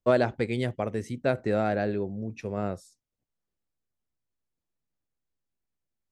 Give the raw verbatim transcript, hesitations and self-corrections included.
todas las pequeñas partecitas te va a dar algo mucho más